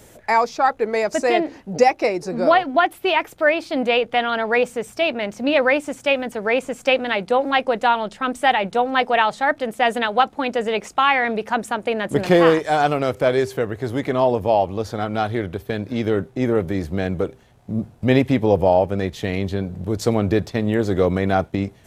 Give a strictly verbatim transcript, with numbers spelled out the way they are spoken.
Al Sharpton may have but said decades ago. What, what's the expiration date then on a racist statement? To me, a racist statement's a racist statement. I don't like what Donald Trump said. I don't like what Al Sharpton says. And at what point does it expire and become something that's in the past? I don't know if that is fair, because we can all evolve. Listen, I'm not here to defend either either of these men, but many people evolve and they change, and what someone did ten years ago may not be